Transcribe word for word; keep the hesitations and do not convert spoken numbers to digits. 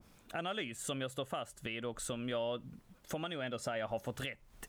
analys som jag står fast vid och som jag, får man nog ändå säga, har fått rätt